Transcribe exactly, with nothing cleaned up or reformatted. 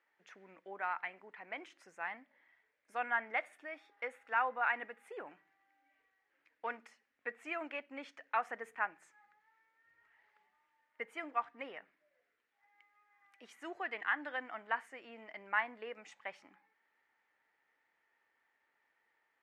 tun oder ein guter Mensch zu sein, sondern letztlich ist Glaube eine Beziehung. Und Beziehung geht nicht aus der Distanz. Beziehung braucht Nähe. Ich suche den anderen und lasse ihn in mein Leben sprechen.